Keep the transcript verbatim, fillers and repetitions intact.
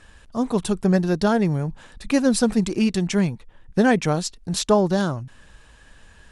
Uncle took them into the dining room to give them something to eat and drink. Then I dressed and stole down.